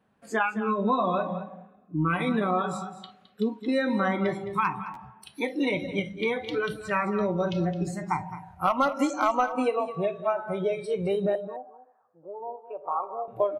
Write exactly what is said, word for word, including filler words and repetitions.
चार નો વર્ગ minus to के माइनस फाइव એટલે કે a પ્લસ ચાર નો વર્ગ લખી શકાય। આમાંથી આમાંથી એનો ફેરફાર થઈ જાય છે બે બાજુ ગુણો કે ભાગો પણ